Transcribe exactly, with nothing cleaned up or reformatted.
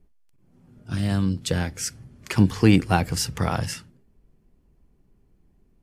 I am Jack's complete lack of surprise.